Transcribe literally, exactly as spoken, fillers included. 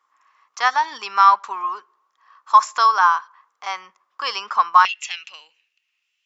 Jalan Limau Purut, Hostel Lah, and Guilin Combined Temple.